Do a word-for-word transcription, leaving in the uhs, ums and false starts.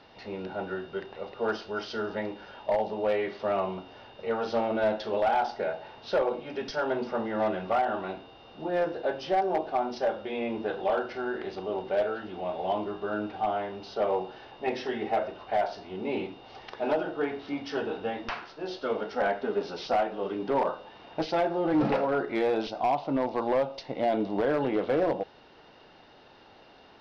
eighteen hundred, but of course we're serving all the way from Arizona to Alaska. So you determine from your own environment, with a general concept being that larger is a little better. You want a longer burn time, so make sure you have the capacity you need. Another great feature that makes this stove attractive is a side-loading door. A side-loading door is often overlooked and rarely available.